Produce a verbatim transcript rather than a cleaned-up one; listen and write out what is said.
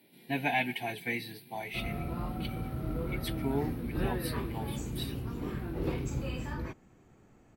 Never advertise razors by shaving monkey. It's cruel, results in lawsuits.